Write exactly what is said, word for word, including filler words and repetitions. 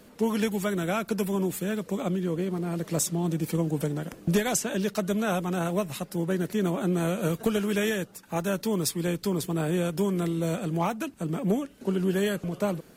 pour les gouvernements كيفاش نفير pour améliorer معناها الكلاسمون دي ديفيرون gouvernements. الدراسه اللي قدمناها معناها وضحت وبينت لنا وان كل الولايات عدا تونس ولايه تونس معناها هي دون المعدل المأمول، كل الولايات مطالبه